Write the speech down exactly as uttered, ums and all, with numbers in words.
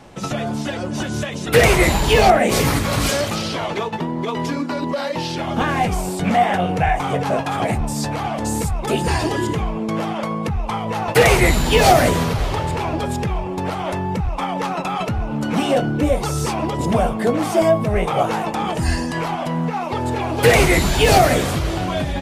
Bleeding fury! I smell the hypocrites. Stinky. Bleeding fury! The abyss welcomes everyone. Bleeding fury!